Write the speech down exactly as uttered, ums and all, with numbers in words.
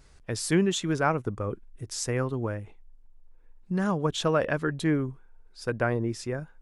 As soon as she was out of the boat, it sailed away. "Now what shall I ever do?" said Dionysia.